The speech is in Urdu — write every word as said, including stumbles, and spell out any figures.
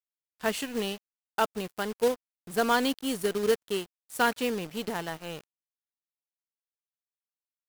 حشر نے اپنے فن کو زمانے کی ضرورت کے سانچے میں بھی ڈھالا ہے۔